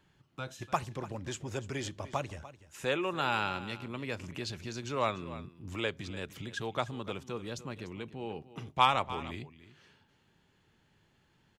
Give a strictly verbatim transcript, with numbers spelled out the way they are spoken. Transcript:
Υπάρχει προπονητής που δεν βρίζει παπάρια. Θέλω να. Μια και μιλάμε για αθλητικές ευχές, δεν ξέρω αν βλέπεις Netflix. Εγώ κάθομαι το τελευταίο διάστημα και βλέπω πάρα πολύ.